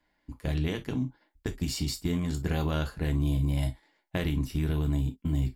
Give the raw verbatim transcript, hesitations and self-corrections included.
коллегам, так и системе здравоохранения, ориентированной на